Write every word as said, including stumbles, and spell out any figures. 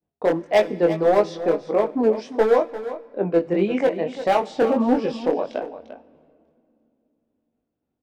komt ek de Noarske wrotmûs voor, in bedrige en zeldzame mûzesoarte.